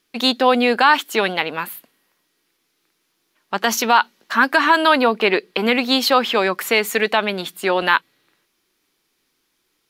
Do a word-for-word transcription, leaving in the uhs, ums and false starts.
次投入が必要になります。私は化学反応におけるエネルギー消費を抑制するために必要な